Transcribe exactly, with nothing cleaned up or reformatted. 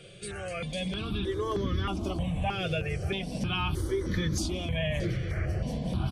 E benvenuti di nuovo in un'altra puntata di Free Traffic insieme